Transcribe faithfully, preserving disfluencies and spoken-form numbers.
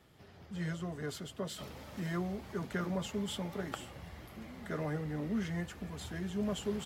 de resolver essa situação. Eu, eu quero uma solução para isso. Quero uma reunião urgente com vocês e uma solução.